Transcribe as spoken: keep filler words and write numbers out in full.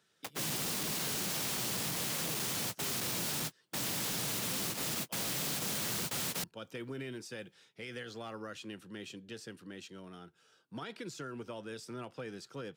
But they went in and said, hey, there's a lot of Russian information, disinformation going on. My concern with all this, and then I'll play this clip,